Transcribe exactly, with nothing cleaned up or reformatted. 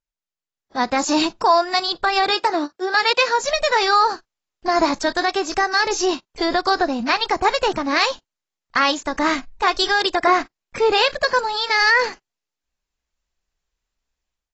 私、こんなにいっぱい歩いたの、生まれて初めてだよ。まだちょっとだけ時間もあるし、フードコートで何か食べていかない？アイスとか、かき氷とか、クレープとかもいいな。